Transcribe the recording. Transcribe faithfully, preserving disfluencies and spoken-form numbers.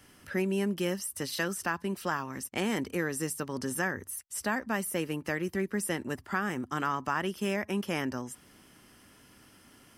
Premium gifts to show-stopping flowers and irresistible desserts. Start by saving thirty-three percent with Prime on all body care and candles.